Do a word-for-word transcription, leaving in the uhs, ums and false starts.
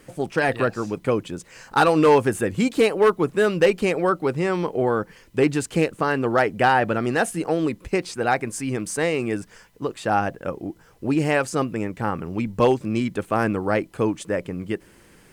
awful track yes. record with coaches. I don't know if it's that he can't work with them, they can't work with him, or they just can't find the right guy. But, I mean, that's the only pitch that I can see him saying is, look, Shad, uh, we have something in common. We both need to find the right coach that can get